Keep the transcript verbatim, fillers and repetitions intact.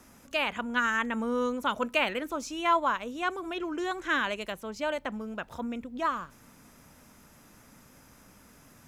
แก่ทำงานนะมึงสอนคนแก่เล่นโซเชียลว่ะไอ้เหี้ยมึงไม่รู้เรื่องหาอะไรเกี่ยวกับโซเชียลเลยแต่มึงแบบคอมเมนต์ทุกอย่าง